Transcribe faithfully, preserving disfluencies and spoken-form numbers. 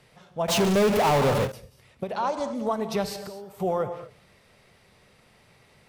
what you make out of it. But I didn't want to just go for